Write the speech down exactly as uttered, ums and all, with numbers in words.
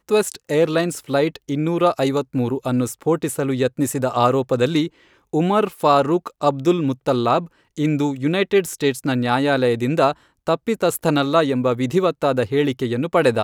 ಸೌತ್ವೆಸ್ಟ್ airlines flight ಇನ್ನೂರ ಐವತ್ಮೂರು ಅನ್ನು ಸ್ಫೋಟಿಸಲು ಯತ್ನಿಸಿದ ಆರೋಪದಲ್ಲಿ ಉಮರ್ ಫಾರೂಕ್ ಅಬ್ದುಲ್ಮುತಲ್ಲಾಬ್ ಇಂದು ಯುನೈಟೆಡ್ ಸ್ಟೇಟ್ಸ್ನ ನ್ಯಾಯಾಲಯದಿಂದ ತಪ್ಪಿತಸ್ಥನಲ್ಲ ಎಂಬ ವಿಧಿವತ್ತಾದ ಹೇಳಿಕೆಯನ್ನು ಪಡೆದ.